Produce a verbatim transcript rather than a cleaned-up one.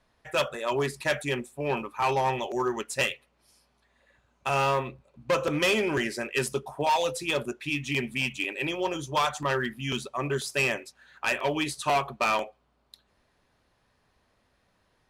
up. They always kept you informed of how long the order would take. Um, but the main reason is the quality of the P G and V G. And anyone who's watched my reviews understands I always talk about